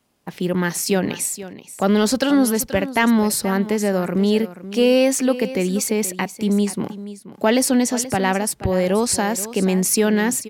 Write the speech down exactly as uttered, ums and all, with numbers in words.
Afirmaciones. Cuando nosotros nos despertamos o antes de dormir, ¿qué es lo que te dices a ti mismo? ¿Cuáles son esas palabras poderosas que mencionas